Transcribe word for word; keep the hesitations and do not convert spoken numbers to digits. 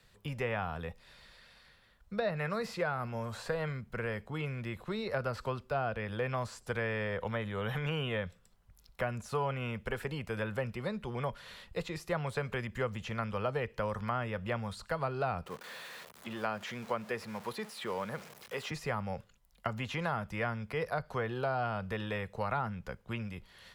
ideale. Bene, noi siamo sempre quindi qui ad ascoltare le nostre, o meglio le mie canzoni preferite del venti ventuno e ci stiamo sempre di più avvicinando alla vetta. Ormai abbiamo scavallato la cinquantesima posizione e ci siamo avvicinati anche a quella delle quaranta, quindi